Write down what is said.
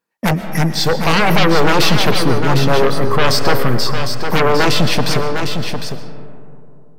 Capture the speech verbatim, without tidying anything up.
And, and so all of our relationships with one another across difference are relationships of relationships of